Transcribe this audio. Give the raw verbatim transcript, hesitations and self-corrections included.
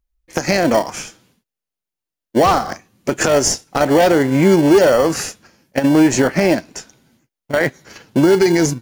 the handoff. Why? Because I'd rather you live and lose your hand. Right? Living is